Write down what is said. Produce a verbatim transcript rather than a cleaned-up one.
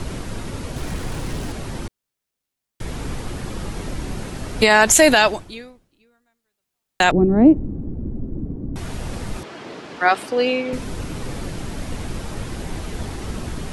Yeah, I'd say that one. You you remember that one, right? Roughly.